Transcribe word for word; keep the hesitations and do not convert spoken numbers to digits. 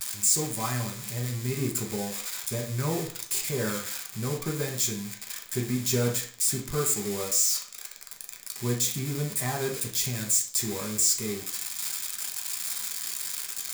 and so violent and immedicable that no care, no prevention could be judged superfluous, which even added a chance to our escape.